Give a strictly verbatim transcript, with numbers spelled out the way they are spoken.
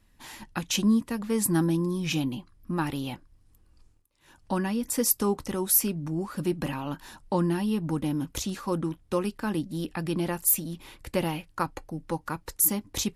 A činí tak ve znamení ženy, Marie. Ona je cestou, kterou si Bůh vybral. Ona je bodem příchodu tolika lidí a generací, které kapku po kapce při